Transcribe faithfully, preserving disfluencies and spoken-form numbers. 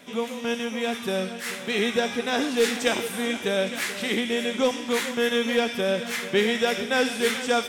قم من بيته بيدك نزل شفيته، شيل القم قم من بيته بيدك نزل شفيته.